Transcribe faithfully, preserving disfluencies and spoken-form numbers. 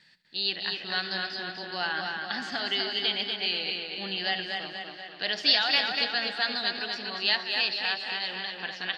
ir ayudándonos un poco a, a sobrevivir en este universo. Pero sí, ahora que estoy pensando en mi próximo viaje, ya sé algunas personas